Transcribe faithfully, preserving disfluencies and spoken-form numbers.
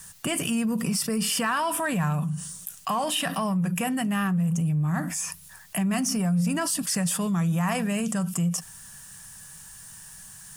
Dit e-book is speciaal voor jou. Als je al een bekende naam bent in je markt en mensen jou zien als succesvol, maar jij weet dat dit